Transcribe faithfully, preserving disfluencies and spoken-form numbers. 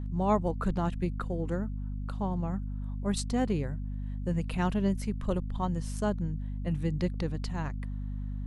Marble could not be colder, calmer, or steadier than the countenance he put upon this sudden and vindictive attack.